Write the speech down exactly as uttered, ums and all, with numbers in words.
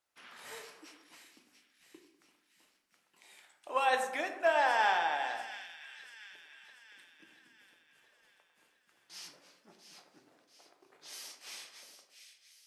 What's good there?